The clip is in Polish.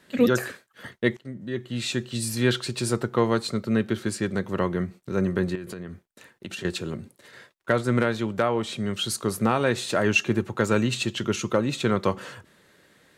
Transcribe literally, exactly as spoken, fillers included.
Jak, jak jakiś, jakiś zwierz chcecie zaatakować, no to najpierw jest jednak wrogiem, zanim będzie jedzeniem i przyjacielem. W każdym razie udało się mi wszystko znaleźć, a już kiedy pokazaliście, czego szukaliście, no to